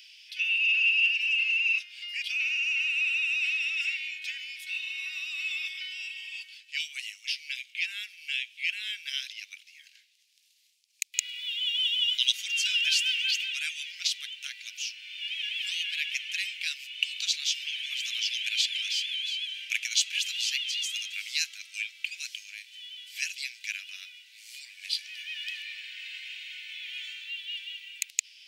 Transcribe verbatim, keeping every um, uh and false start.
Jo veieu, és una gran, una gran àrea verdiana. A la Forza del Destino us trobareu amb un espectacle absurd. Una òpera que trenca amb totes les normes de les òperes clàssiques, perquè després dels èxits de la Traviata o el Trovatore, Verdi encara va molt més enllà.